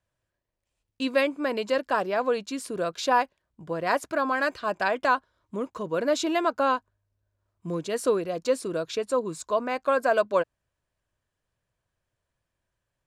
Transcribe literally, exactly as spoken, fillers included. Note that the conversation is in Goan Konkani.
इव्हेंट मॅनेजर कार्यावळीची सुरक्षाय बऱ्याच प्रमाणांत हाताळटा म्हूण खबर नाशिल्लें म्हाका. म्हजे सोयऱ्याचे सुरक्षेचो हुस्को मेकळो जालो पळ.